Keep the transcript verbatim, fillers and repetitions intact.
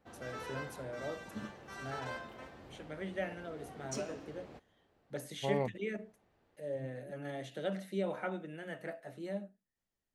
سلسلة سيارات اسمها، مش مفيش داعي ان انا اقول اسمها بقى وكده، بس الشركة اه. ديت آه، انا اشتغلت فيها وحابب ان انا اترقى فيها.